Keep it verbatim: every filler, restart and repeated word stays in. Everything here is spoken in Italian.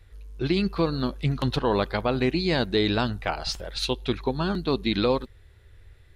Lincoln incontrò la cavalleria dei Lancaster sotto il comando di Lord